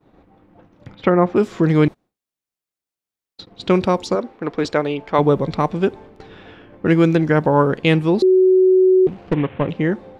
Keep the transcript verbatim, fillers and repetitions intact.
Starting off with, we're going to go stone top slab. We're going to place down a cobweb on top of it. We're going to go and then grab our anvils from the front here.